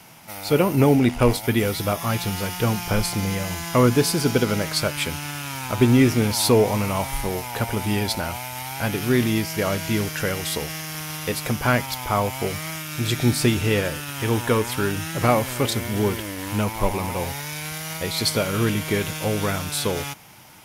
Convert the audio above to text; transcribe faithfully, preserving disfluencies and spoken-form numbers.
So I don't normally post videos about items I don't personally own. However, this is a bit of an exception. I've been using this saw on and off for a couple of years now, and it really is the ideal trail saw. It's compact, powerful. As you can see here, it'll go through about a foot of wood, no problem at all. It's just a really good all-round saw.